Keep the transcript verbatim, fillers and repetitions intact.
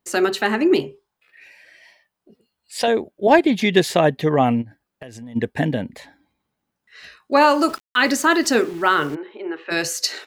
so much for having me. So why did you decide to run as an independent? Well, look, I decided to run in the first